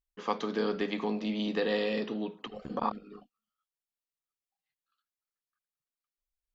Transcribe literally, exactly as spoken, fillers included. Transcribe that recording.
il fatto che de- devi condividere tutto, il bagno.